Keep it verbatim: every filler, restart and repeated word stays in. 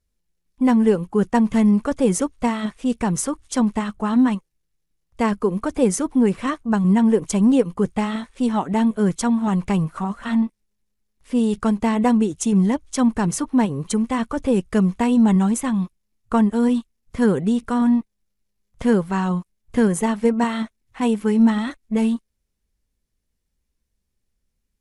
Năng lượng của tăng thân có thể giúp ta khi cảm xúc trong ta quá mạnh. Ta cũng có thể giúp người khác bằng năng lượng chánh niệm của ta khi họ đang ở trong hoàn cảnh khó khăn. Khi con ta đang bị chìm lấp trong cảm xúc mạnh, chúng ta có thể cầm tay mà nói rằng, con ơi, thở đi con. Thở vào, thở ra với ba, hay với má, đây.